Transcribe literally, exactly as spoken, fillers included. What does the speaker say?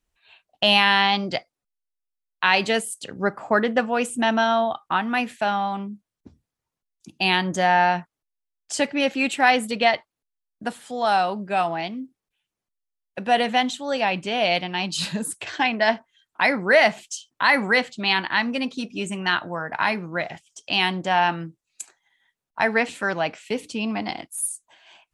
And I just recorded the voice memo on my phone, and uh, took me a few tries to get the flow going, but eventually I did. And I just kind of, I riffed, I riffed, man. I'm going to keep using that word. I riffed. And um, I riffed for like fifteen minutes.